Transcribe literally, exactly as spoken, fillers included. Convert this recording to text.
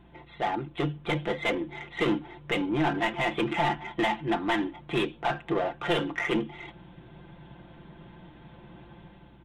สามจุดเจ็ดเปอร์เซ็นต์ ซึ่งเป็นย้อนราคาสินค้าและน้ำมันที่ปรับตัวเพิ่มขึ้น